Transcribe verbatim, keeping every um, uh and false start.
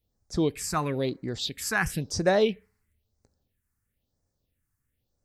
to accelerate your success. And today,